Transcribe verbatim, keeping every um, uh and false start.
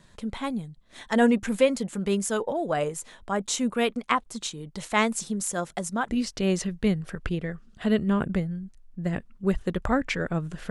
companion, and only prevented from being so always by too great an aptitude to fancy himself as much. These days have been for Peter, had it not been that with the departure of the